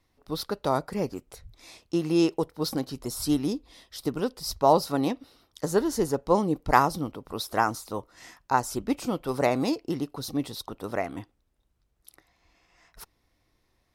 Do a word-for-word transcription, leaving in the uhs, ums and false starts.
отпуска този кредит. Или отпуснатите сили ще бъдат използвани, за да се запълни празното пространство, асибичното време или космическото време.